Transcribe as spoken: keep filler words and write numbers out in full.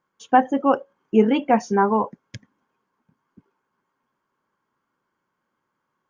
ospatzeko irrikaz nago!